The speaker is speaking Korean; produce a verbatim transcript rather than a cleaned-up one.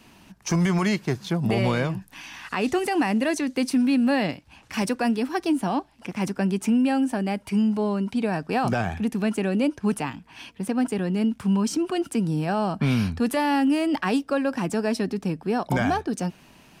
준비물이 있겠죠. 뭐 네. 뭐예요? 아이 통장 만들어줄 때 준비물 가족관계 확인서, 그러니까 가족관계 증명서나 등본 필요하고요. 네. 그리고 두 번째로는 도장, 그리고 세 번째로는 부모 신분증이에요. 음. 도장은 아이 걸로 가져가셔도 되고요. 엄마 네. 도장.